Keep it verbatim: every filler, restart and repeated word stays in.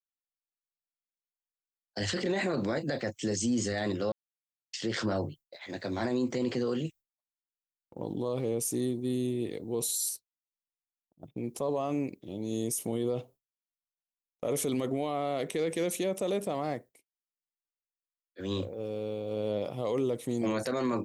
انا فاكر ان احنا مجموعتنا كانت لذيذه، يعني اللي هو مش رخمه قوي. احنا كان معانا مين تاني كده؟ قول لي. والله يا سيدي، بص. احنا طبعا يعني اسمه ايه ده؟ عارف المجموعة كده كده فيها ثلاثة معاك. مين؟ أه هقول لك مين هم مثلا. تمن